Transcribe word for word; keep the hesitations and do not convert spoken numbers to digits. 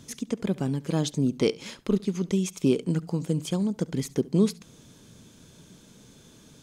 права на гражданите, противодействие на конвенционалната престъпност